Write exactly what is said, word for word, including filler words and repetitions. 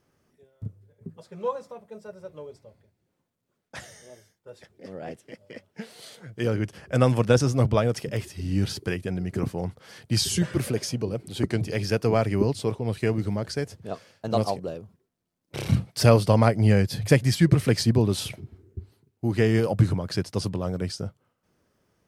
Als je nog een stapje kunt zetten, zet nog een stapje. Ja, dat is goed. Alright. Heel goed. En dan voor de rest is het nog belangrijk dat je echt hier spreekt in de microfoon. Die is super flexibel, hè? Dus je kunt die echt zetten waar je wilt. Zorg gewoon dat je op je gemak bent. Ja, en dan afblijven. Je... Zelfs dat maakt niet uit. Ik zeg, die is super flexibel, dus hoe jij je op je gemak zit, dat is het belangrijkste.